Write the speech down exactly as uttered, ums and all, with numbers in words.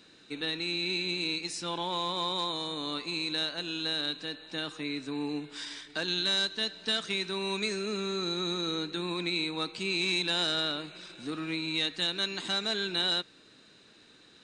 بني إسرائيل ألا تتخذوا ألا تتخذوا من دوني وكيلا ذرية من حملنا